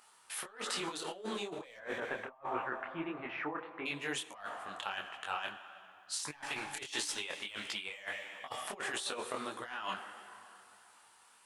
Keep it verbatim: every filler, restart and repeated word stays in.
First, he was only aware that the dog was repeating his short, dangerous bark from time to time, snapping viciously at the empty air, a foot or so from the ground.